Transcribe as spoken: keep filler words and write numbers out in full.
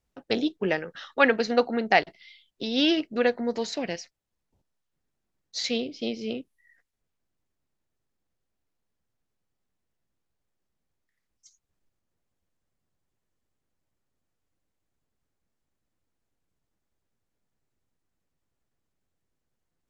película, ¿no? Bueno, pues un documental. Y dura como dos horas. Sí, sí, sí.